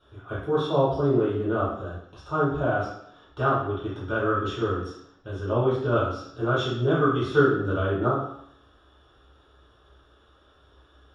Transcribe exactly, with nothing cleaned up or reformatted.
I foresaw plainly enough that, as time passed, doubt would get the better of assurance, as it always does, and I should never be certain that I had not